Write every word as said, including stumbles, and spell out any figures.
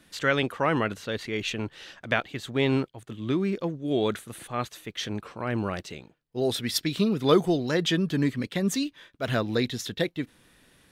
Australian Crime Writers Association about his win of the Louis Award for the fast fiction crime writing. We'll also be speaking with local legend Danuka McKenzie about her latest detective